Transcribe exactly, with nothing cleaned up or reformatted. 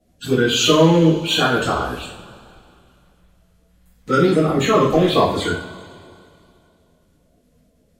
but it's so sanitized that even, I'm sure the police officer